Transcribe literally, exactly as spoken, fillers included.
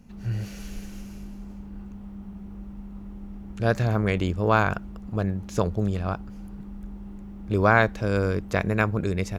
แล้วเธอทำไงดีเพราะว่ามันส่งพรุ่งนี้แล้วอะหรือว่าเธอจะแนะนำคนอื่นให้ฉัน